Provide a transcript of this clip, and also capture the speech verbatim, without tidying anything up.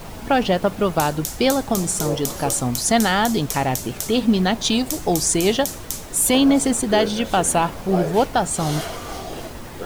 Projeto aprovado pela Comissão de Educação do Senado em caráter terminativo, ou seja, sem necessidade de passar por votação